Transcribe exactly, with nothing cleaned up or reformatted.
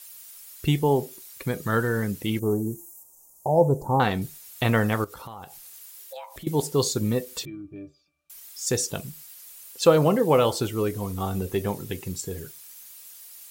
People commit murder and thievery all the time and are never caught. People still submit to this system. So I wonder what else is really going on that they don't really consider.